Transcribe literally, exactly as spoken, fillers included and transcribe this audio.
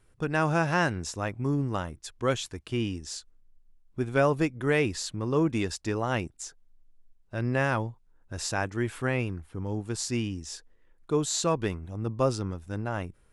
but now her hands like moonlight brush the keys, with velvet grace, melodious delight. And now a sad refrain from overseas goes sobbing on the bosom of the night.